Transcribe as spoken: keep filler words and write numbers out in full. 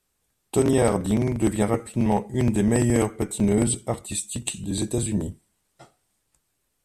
Tonya Harding devient rapidement une des meilleures patineuses artistiques des États-Unis.